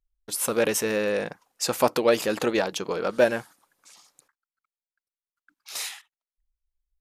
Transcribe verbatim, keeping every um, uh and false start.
per sapere se, se ho fatto qualche altro viaggio poi, va bene?